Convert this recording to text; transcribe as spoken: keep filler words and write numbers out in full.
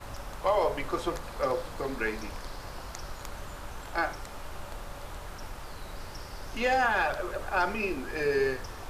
Oh, because of, of Tom Brady. Ah. Yeah, I mean, uh,